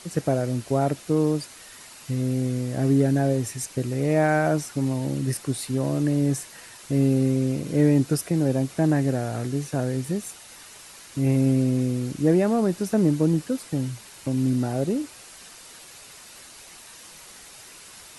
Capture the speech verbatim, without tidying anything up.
separaron cuartos, eh, habían a veces peleas, como discusiones, eh, eventos que no eran tan agradables a veces. Eh, y había momentos también bonitos con, con mi madre.